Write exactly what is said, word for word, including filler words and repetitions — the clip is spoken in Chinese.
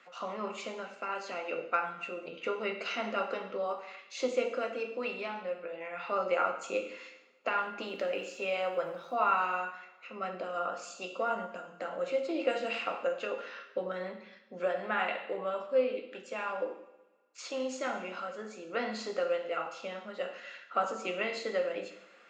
朋友圈的发展有帮助，你就会看到更多世界各地不一样的人，然后了解当地的一些文化啊，他们的习惯等等。我觉得这个是好的，就我们人嘛，我们会比较倾向于和自己认识的人聊天，或者和自己认识的人一起